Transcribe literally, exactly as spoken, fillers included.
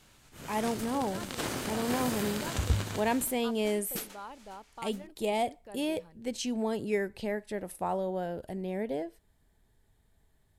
I don't know. I don't know, honey. What I'm saying is, I get it that you want your character to follow a, a narrative,